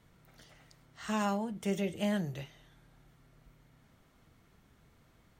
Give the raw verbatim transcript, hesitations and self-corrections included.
How did it end?